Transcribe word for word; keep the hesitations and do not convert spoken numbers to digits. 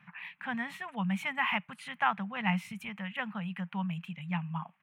可能是我们现在还不知道的未来世界的任何一个多媒体的样貌。